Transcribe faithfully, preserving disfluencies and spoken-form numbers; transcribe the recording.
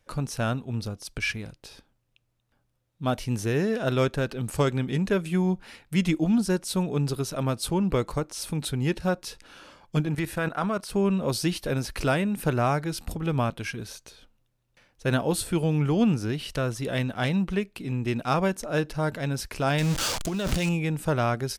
Konzernumsatz beschert. Martin Sell erläutert im folgenden Interview, wie die Umsetzung unseres Amazon-Boykotts funktioniert hat und inwiefern Amazon aus Sicht eines kleinen Verlages problematisch ist. Seine Ausführungen lohnen sich, da sie einen Einblick in den Arbeitsalltag eines kleinen, unabhängigen Verlages